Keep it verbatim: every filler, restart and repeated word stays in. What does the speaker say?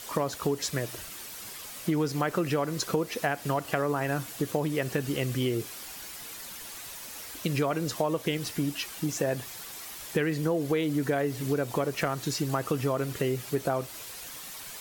cross-coach Smith. He was Michael Jordan's coach at North Carolina before he entered the N B A. In Jordan's Hall of Fame speech, he said, "There is no way you guys would have got a chance to see Michael Jordan play without